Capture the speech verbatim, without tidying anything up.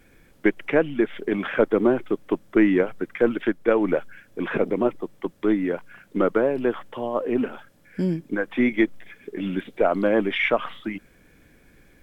بتكلف الخدمات الطبية، بتكلف الدولة الخدمات الطبية مبالغ طائلة م. نتيجة الاستعمال الشخصي